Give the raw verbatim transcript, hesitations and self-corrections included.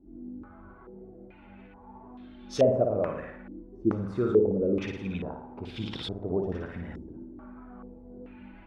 Senza parole, silenzioso come la luce timida che filtra sottovoce dalla finestra.